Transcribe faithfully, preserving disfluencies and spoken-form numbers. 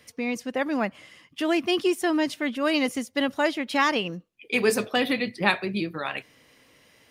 experience with everyone. Julie, thank you so much for joining us. It's been a pleasure chatting. It was a pleasure to chat with you, Veronica.